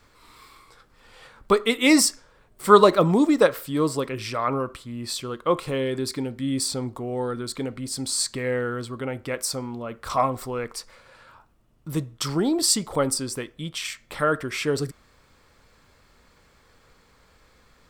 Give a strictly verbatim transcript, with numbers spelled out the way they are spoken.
But it is, for like a movie that feels like a genre piece, you're like, okay, there's going to be some gore, there's going to be some scares, we're going to get some like conflict. The dream sequences that each character shares, like